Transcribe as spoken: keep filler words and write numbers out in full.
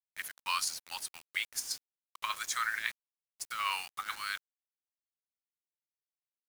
if it closes multiple weeks above the two hundred day. So I would